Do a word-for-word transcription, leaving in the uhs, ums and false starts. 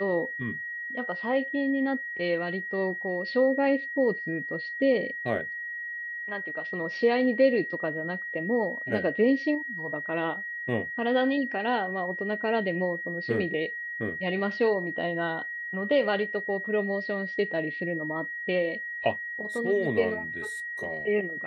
ど、うん。やっぱ最近になって割とこう、障害スポーツとして、はい。なんていうか、その試合に出るとかじゃなくても、なんかはい。全身運動だから、うん。体にいいから、まあ大人からでもその趣うん。味でうん。やりましょうみたいなので、割とこうプロモーションしてたりするのもあって、あ、大人そう向けのなんですか。っていうのが